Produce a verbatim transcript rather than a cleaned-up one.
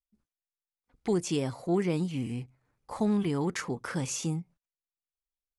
不解胡人语，空留楚客心。